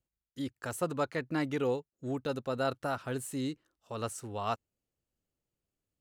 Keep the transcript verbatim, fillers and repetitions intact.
ಈ ಕಸದ್ ಬಕೆಟ್ನ್ಯಾಗಿರೋ ಊಟದ್ ಪದಾರ್ಥ ಹಳ್ಸಿ ಹೊಲಸ್ ವಾಸ್.